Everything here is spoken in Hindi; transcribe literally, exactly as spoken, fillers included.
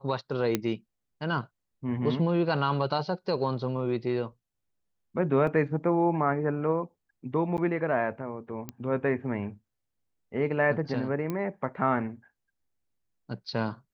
ब्लॉकबस्टर रही थी, है ना? हम्म उस हम्म। मूवी का नाम बता सकते हो कौन सी मूवी थी जो? भाई दो हजार तेईस में तो वो मान के चल लो, दो मूवी लेकर आया था वो तो दो हजार तेईस में ही। एक लाया था अच्छा। जनवरी में, पठान। अच्छा।